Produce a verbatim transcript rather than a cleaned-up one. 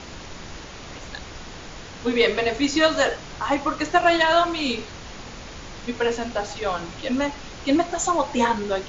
Ahí está. Muy bien, beneficios de... Ay, ¿por qué está rayado mi, mi presentación? ¿Quién me, quién me está saboteando aquí?